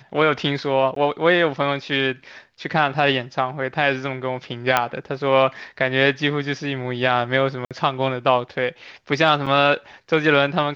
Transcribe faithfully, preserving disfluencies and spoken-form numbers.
我有听说，我我也有朋友去去看了他的演唱会，他也是这么跟我评价的。他说感觉几乎就是一模一样，没有什么唱功的倒退，不像什么周杰伦他们